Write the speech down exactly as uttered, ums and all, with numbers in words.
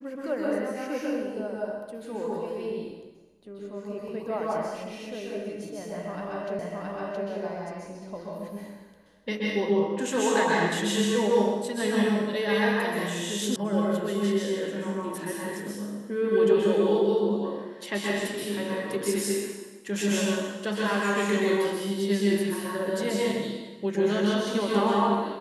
不是个人设定一个，就是我可以，就是说可以亏多少钱，是设一个底线，然后按照这，然后按照这个来进行投入。哎，我我就是我感觉其实用现在用 A I 感觉是很多人做一些这种理财投资，因为我就有我 ChatGPT 还有 DeepSeek， 就是让他去给我提一些理财的建议，我觉得是挺有道理的。